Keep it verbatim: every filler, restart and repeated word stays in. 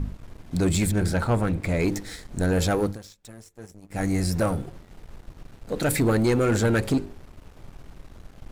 Do dziwnych zachowań Kate należało też częste znikanie z domu. Potrafiła niemalże na kilka...